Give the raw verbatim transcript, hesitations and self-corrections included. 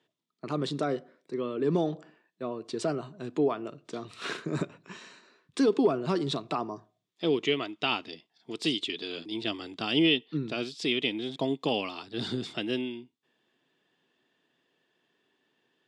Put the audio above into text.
那他们现在这个联盟要解散了，哎，不玩了，这样这个不玩了，它影响大吗？哎，我觉得蛮大的，我自己觉得影响蛮大，因为它是有点就是公购啦，就是反正